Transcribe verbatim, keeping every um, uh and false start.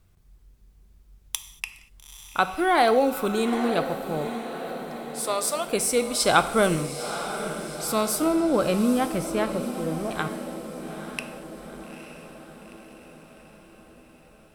Apera a ɛwɔ mfoni no mu yɛ kɔkɔɔ. Sonsono kɛseɛ bi hyɛ apera no. Sonsono no wɔ ani akɛseɛ akɛseɛ ne a